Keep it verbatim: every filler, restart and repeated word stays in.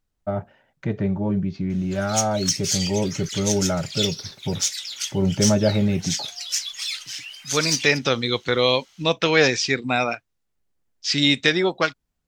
que tengo invisibilidad y que tengo y que puedo volar, pero pues por, por un tema ya genético. Buen intento, amigo, pero no te voy a decir nada. Si te digo cuál